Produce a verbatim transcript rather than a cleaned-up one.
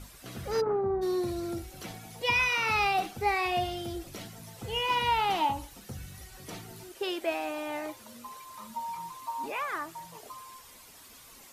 Ừ, yeah, say, yeah. T-Bear. Yeah.